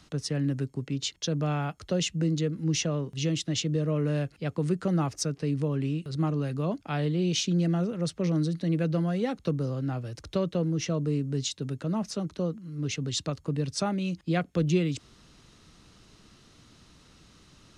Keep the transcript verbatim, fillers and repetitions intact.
specjalne wykupić. Trzeba, ktoś będzie musiał wziąć na siebie rolę jako wykonawca tej woli zmarłego, ale jeśli nie ma rozporządzeń, to nie wiadomo jak to było nawet. Kto to musiałby być to wykonawcą, kto musiał być spadkobiercami, jak podzielić.